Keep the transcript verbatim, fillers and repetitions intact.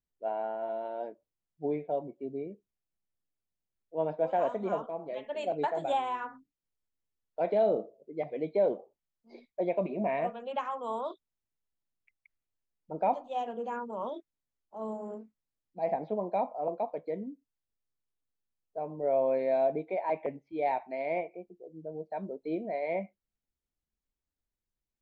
là vui không thì chưa biết. Mà mà sao lại thích đi Hồng Kông vậy? Bạn có đi Pattaya không? Có chứ, Pattaya phải đi chứ. Pattaya có biển mà. Rồi bạn đi đâu nữa? Bangkok. Pattaya rồi đi đâu nữa? Ừ. Bay thẳng xuống Bangkok, ở Bangkok là chính. Xong rồi uh, đi cái Icon Siam nè, cái cái trung tâm mua sắm nổi tiếng nè.